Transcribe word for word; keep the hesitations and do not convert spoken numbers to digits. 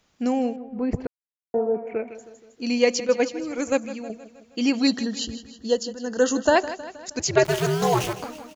Ну, быстро лучше. Или я тебя возьму и разобью. Или выключи. Я тебя награжу так, что тебя даже ножик